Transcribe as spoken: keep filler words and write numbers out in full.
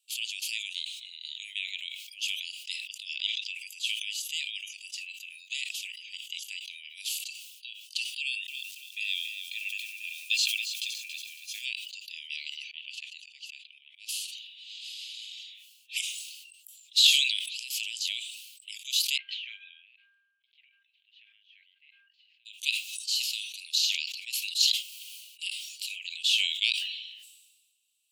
それ一番最後に読み上げる文章があって、あとはユーザーの方紹介して終わる形になっているので、それに入っていきたいと思います。チャット欄にもメールを受けられるので、しばらく続かないと思いますが、ちょっと読み上げに入らせていただきたいと思います。はい。週の話すラジオ、略して週の思想家の死は試すの死なつもりの週が